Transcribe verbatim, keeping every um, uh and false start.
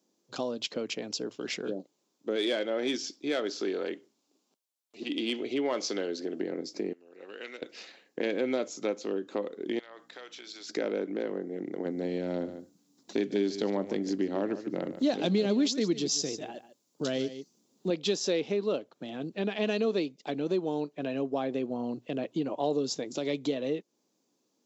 college coach answer for sure. Yeah. But yeah, no, he's he obviously like he he, he wants to know who's going to be on his team or whatever, and and that's that's where you know coaches just got to admit when when they uh, they, they just don't want things to be harder for them. Yeah, I mean, I wish they would just say that, right? Like just say, hey, look, man, and and I know they I know they won't, and I know why they won't, and I you know all those things. Like I get it,